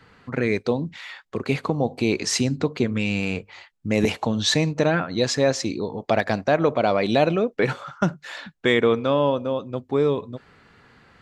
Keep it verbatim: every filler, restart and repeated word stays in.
reggaetón, porque es como que siento que me, me desconcentra, ya sea si, o, o para cantarlo o para bailarlo, pero, pero no, no, no puedo, no